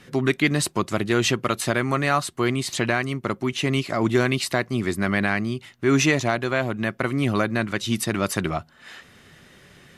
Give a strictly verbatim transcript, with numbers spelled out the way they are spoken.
republiky dnes potvrdil, že pro ceremoniál spojený s předáním propůjčených a udělených státních vyznamenání využije řádového dne prvního ledna dva tisíce dvacet dva.